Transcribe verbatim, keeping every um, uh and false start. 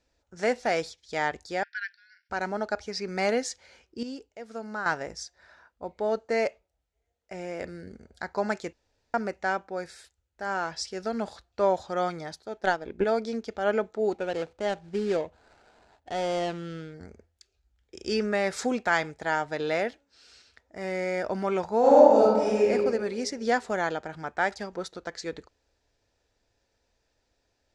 Δεν θα έχει διάρκεια παρά μόνο κάποιες ημέρες ή εβδομάδες. Οπότε, ε, ακόμα και μετά από επτά, σχεδόν οκτώ χρόνια στο travel blogging και παρόλο που τα τελευταία δύο ε, είμαι full-time traveler, ε, ομολογώ ότι έχω δημιουργήσει διάφορα άλλα πραγματάκια όπως το ταξιδιωτικό